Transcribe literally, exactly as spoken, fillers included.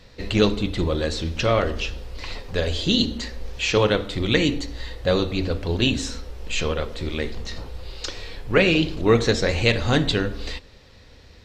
guilty to a lesser charge. The heat showed up too late. That would be the police showed up too late. Ray works as a headhunter